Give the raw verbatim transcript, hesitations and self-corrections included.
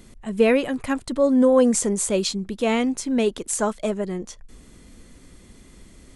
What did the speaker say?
A very uncomfortable gnawing sensation began to make itself evident.